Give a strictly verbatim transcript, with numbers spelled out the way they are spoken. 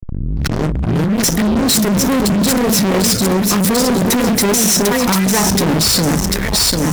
The most important characteristics of all filters are vectors.